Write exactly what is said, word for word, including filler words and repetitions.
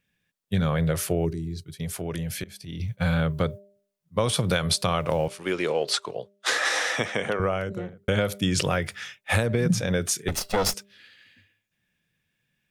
you know, in their forties, between forty and fifty. Uh, but most of them start off really old school, right? Yeah. They have these like habits, and it's it's just